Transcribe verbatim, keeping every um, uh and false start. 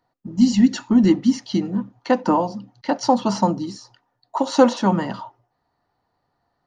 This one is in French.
dix-huit rue des Bisquines, quatorze, quatre cent soixante-dix, Courseulles-sur-Mer